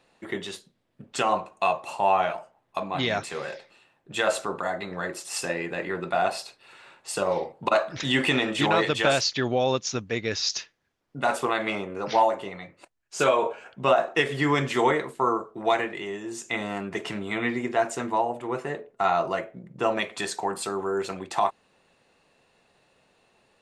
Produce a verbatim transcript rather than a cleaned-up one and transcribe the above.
you could just dump a pile of money Yeah. into it just for bragging rights to say that you're the best. So, but you can You're enjoy not it the just best, your wallet's the biggest. that's what I mean, the wallet gaming. So, but if you enjoy it for what it is and the community that's involved with it, uh, like they'll make Discord servers and we talk